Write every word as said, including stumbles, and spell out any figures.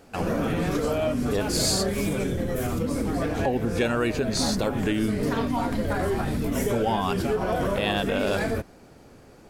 It's older generations starting to go on, and uh,